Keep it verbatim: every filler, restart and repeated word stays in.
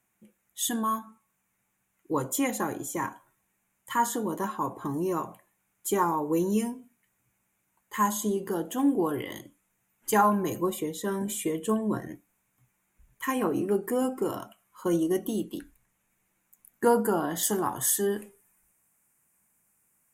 是吗？我介绍一下，他是我的好朋友，叫文英。他是一个中国人，教美国学生学中文。他有一个哥哥和一个弟弟，哥哥是老师。